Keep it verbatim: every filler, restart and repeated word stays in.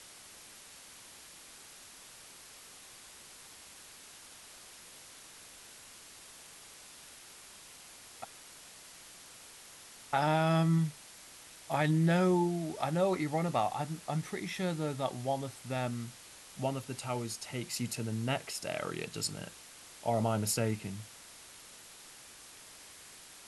Um, I know, I know what you're on about. I'm, I'm pretty sure though that one of them, one of the towers takes you to the next area, doesn't it? Or am I mistaken?